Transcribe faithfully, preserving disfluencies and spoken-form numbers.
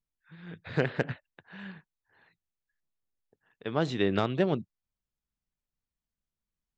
え、マジで何でも